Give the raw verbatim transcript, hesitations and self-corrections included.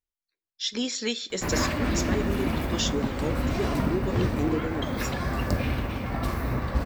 Schließlich ist es gut zweihundert Meter schwerer wie am oberen Ende der Nase.